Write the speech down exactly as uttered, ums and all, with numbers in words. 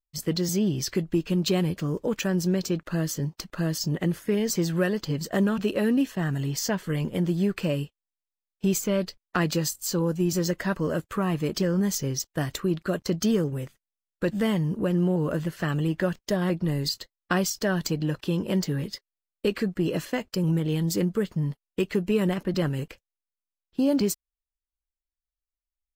The disease could be congenital or transmitted person to person and fears his relatives are not the only family suffering in the U K. He said, "I just saw these as a couple of private illnesses that we'd got to deal with. But then when more of the family got diagnosed, I started looking into it. It could be affecting millions in Britain, it could be an epidemic." He and his